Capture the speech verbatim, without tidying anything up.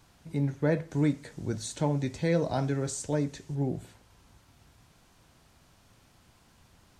in red brick with stone detail under a slate roof.